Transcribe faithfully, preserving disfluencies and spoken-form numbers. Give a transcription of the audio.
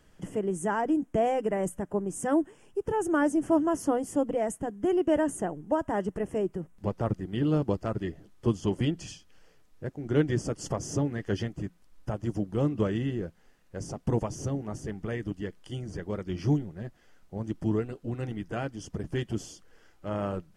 Felizardo integra esta comissão e traz mais informações sobre esta deliberação. Boa tarde, prefeito. Boa tarde, Mila. Boa tarde a todos os ouvintes. É com grande satisfação, né, que a gente está divulgando aí essa aprovação na Assembleia do dia quinze agora de junho, né, onde por unanimidade os prefeitos uh,